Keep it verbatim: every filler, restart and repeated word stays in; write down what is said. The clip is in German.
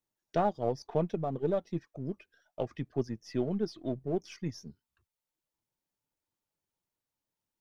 Daraus konnte man relativ gut auf die Position des U-Boots schließen.